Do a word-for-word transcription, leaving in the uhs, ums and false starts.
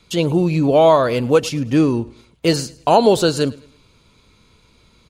who you are and what you do is almost as important